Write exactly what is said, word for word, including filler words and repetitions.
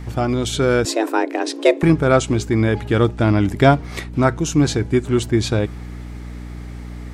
Προφανώς, και πριν περάσουμε στην επικαιρότητα αναλυτικά, να ακούσουμε σε τίτλους της